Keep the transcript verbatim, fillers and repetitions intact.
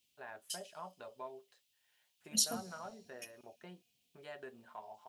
là Fresh Off the Boat. Phim đó nói về một cái gia đình họ